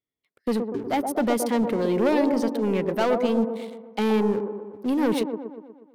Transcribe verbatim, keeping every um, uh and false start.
Because that's the best time to really learn because that's when you're developing and you know